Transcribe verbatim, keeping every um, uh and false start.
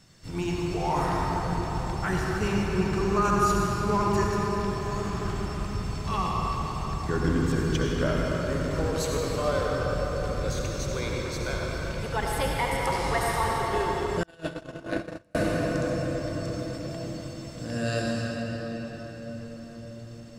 Meet war. I think Nikolaz wanted... Oh. You're gonna say check that. Big corpse for the fire. Unless to explain this map. You've got a safe exit on the west side of the moon.